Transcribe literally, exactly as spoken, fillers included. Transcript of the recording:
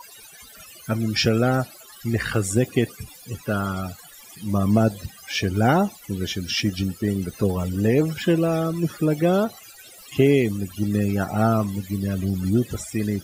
הממשלה מחזקת את המעמד שלה, ושל שי ג'ינפינג בתור הלב של המפלגה, כמגיני העם, מגיני הלאומיות הסינית,